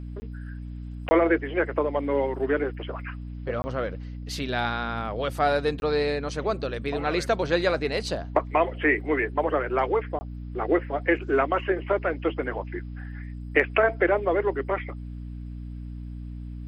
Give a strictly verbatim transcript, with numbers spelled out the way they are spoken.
con las decisiones que está tomando Rubiales esta semana. Pero vamos a ver, si la UEFA dentro de no sé cuánto le pide vamos una lista, pues él ya la tiene hecha. Va, vamos, sí, muy bien. Vamos a ver, la UEFA, la UEFA es la más sensata en todo este negocio. Está esperando a ver lo que pasa.